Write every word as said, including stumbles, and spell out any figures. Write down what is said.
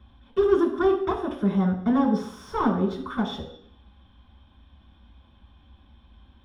It was a great effort for him, and I was sorry to crush it.